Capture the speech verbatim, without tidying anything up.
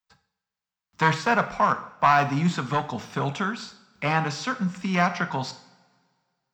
They're set apart by the use of vocal filters and a certain theatrical